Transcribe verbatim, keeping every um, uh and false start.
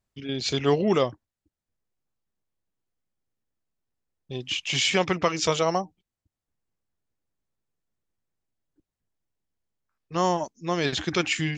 Les- C'est le roux, là. Et tu, tu suis un peu le Paris Saint-Germain? Non, non, mais est-ce que toi, tu,